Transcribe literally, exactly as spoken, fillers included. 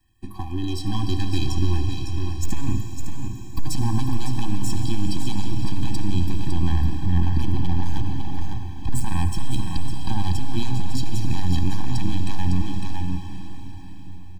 ของ relational database ด้วยซึ่งก็จะไม่ได้เป็นสกิลที่สิ่งที่ก็จะมีตัวมาเป็นภาษาที่ที่เรียน